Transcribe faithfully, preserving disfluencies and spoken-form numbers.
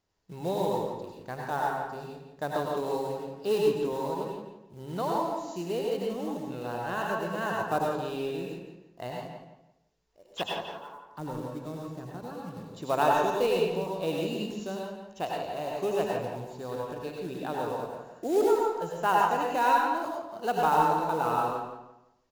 molti cantanti, cantautori, editori, non si vede nulla, nada di nada, parrucchieri, eh? Cioè, allora di cosa stiamo parlando? Ci vorrà il suo tempo, è l'I N P S, cioè, eh, cos'è che non funziona? Perché qui, allora, uno sta scaricando la base all'altro,